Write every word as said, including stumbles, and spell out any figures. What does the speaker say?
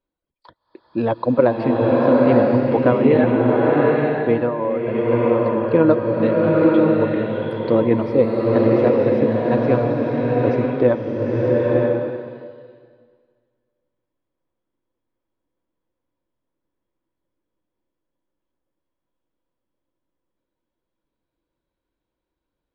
La compra de acciones de Amazon tiene muy poca variedad, pero también tengo que decir que no lo de- no lo he hecho porque todavía no sé analizar la acción, la acción, resistir.